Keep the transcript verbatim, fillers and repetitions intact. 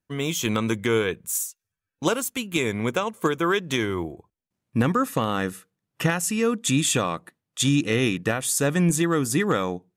Information on the goods. Let us begin without further ado. Number five. Casio G-Shock G A seven hundred